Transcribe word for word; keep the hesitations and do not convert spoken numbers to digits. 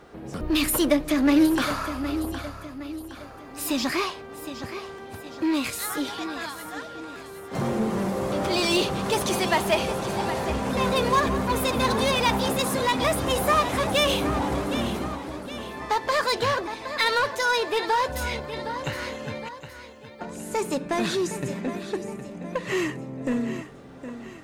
Merci, docteur Manning. Oh. C'est vrai, c'est vrai. Merci. Lily, qu'est-ce qui s'est passé? Claire et moi, on s'est perdus et la glissé sous la glace, puis ça a craqué. Papa, regarde, un manteau et des bottes. Ça, c'est pas juste.